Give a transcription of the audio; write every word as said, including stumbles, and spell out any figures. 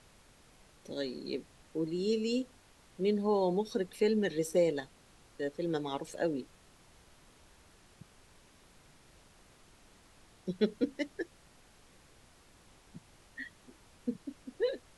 طيب قوليلي، مين هو مخرج فيلم الرسالة؟ ده فيلم معروف قوي.